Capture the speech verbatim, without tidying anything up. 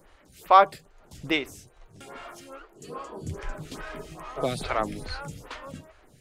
Fuck this. Cu asta am